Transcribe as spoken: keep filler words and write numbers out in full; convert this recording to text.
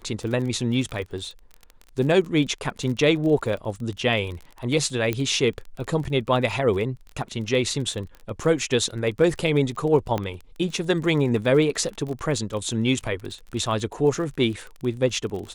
to lend me some newspapers. The note reached Captain J. Walker of the Jane, and yesterday his ship, accompanied by the heroine, Captain J. Simpson, approached us and they both came in to call upon me, each of them bringing the very acceptable present of some newspapers, besides a quarter of beef with vegetables.